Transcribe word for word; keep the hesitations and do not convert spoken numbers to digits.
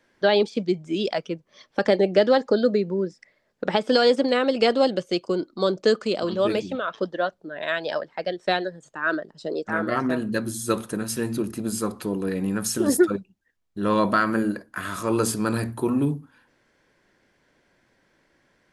الموضوع يمشي بالدقيقة كده، فكان الجدول كله بيبوظ. فبحس اللي هو لازم نعمل جدول بس يكون منطقي او اللي هو ماشي منطقي. مع قدراتنا يعني، او الحاجة اللي فعلا هتتعمل عشان انا يتعمل فعلا. بعمل ده بالظبط، نفس اللي انت قلتيه بالظبط والله، يعني نفس الستايل، اللي هو بعمل هخلص المنهج كله